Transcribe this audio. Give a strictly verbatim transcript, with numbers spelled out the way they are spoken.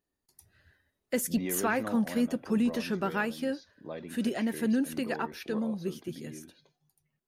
Es gibt zwei konkrete politische Bereiche, für die eine vernünftige Abstimmung wichtig ist.